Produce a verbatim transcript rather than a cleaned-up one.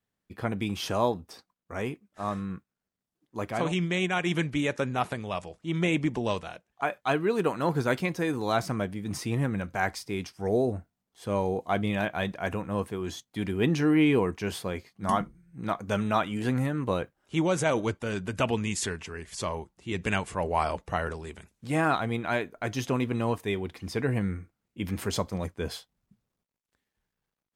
kind of being shelved, right? Um, like I so he may not even be at the nothing level. He may be below that. I, I really don't know because I can't tell you the last time I've even seen him in a backstage role. So I mean, I, I I don't know if it was due to injury or just like not not them not using him, but he was out with the, the double knee surgery, so he had been out for a while prior to leaving. Yeah, I mean, I, I just don't even know if they would consider him even for something like this.